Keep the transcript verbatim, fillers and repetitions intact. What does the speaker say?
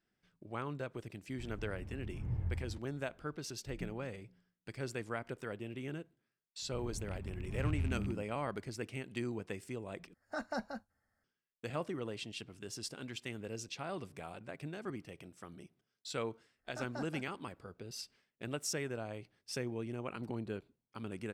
wound up with a confusion of their identity, because when that purpose is taken away, because they've wrapped up their identity in it, so is their identity. They don't even know who they are because they can't do what they feel like. The healthy relationship of this is to understand that as a child of God, that can never be taken from me. So as I'm living out my purpose, and let's say that I say, well, you know what, I'm going to I'm going to get